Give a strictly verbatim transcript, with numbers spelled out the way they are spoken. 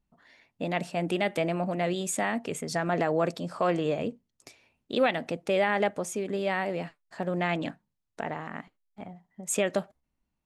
en Argentina tenemos una visa que se llama la Working Holiday y bueno, que te da la posibilidad de viajar un año para eh, ciertos